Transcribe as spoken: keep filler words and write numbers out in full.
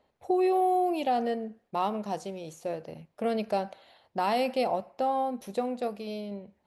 포용이라는 마음가짐이 있어야 돼. 그러니까 나에게 어떤 부정적인